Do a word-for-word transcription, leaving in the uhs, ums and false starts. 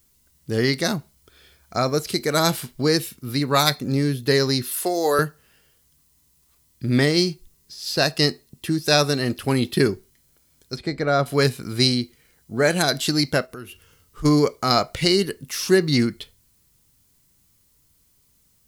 there you go. Uh, let's kick it off with the Rock News Daily for May second, two thousand twenty-two. Let's kick it off with the Red Hot Chili Peppers, who uh, paid tribute